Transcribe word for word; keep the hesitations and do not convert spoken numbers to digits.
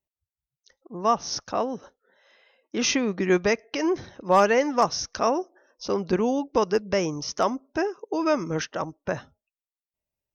Vasskall. I Sjugrudbekken var det en vasskall som drog både beinstampe og vømmerstampe.